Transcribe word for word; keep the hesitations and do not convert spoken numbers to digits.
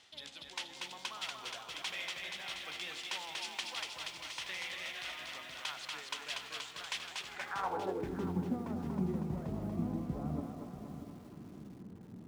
There's a rose in my mind without me manning up against wrong and right. Standing up from the hospital that first night. Took an hour to